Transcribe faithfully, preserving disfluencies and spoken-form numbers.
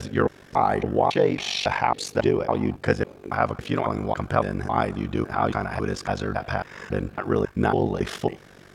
your I watch a perhaps that do it how you because if you have a, if you don't want compelled in why you do how you kind of have this hazard that path then not really not fully fully